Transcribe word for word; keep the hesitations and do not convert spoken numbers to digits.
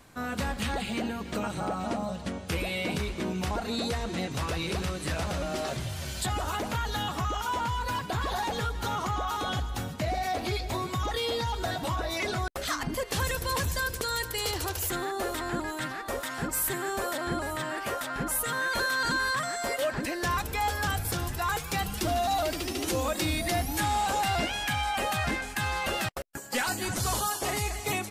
उमरिया में भइलो जर चढ़ल हर ढालू कहर एही उमरिया में भइलो हाथ धरबो त काटे हसोर सोर सोर उठ लागेला सुगा के ठोर गोरी रे